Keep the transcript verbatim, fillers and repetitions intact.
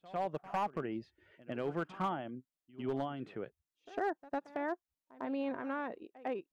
saw the properties, and over time, you align to it. Sure, that's fair. I mean, I'm not, I,